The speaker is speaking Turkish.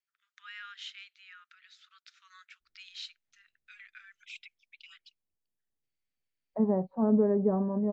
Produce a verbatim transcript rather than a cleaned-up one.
Bayağı şeydi ya, böyle suratı falan çok değişikti. Öl ölmüştük gibi gerçekten. Evet, sonra böyle canlanıyor